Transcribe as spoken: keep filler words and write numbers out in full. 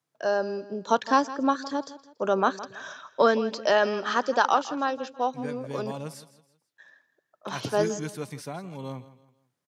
ähm, 'n Podcast gemacht hat oder macht und, ähm, hatte da auch schon mal Wer gesprochen wer und war das? oh, Ach, ich das weiß will es willst du das nicht sagen, oder?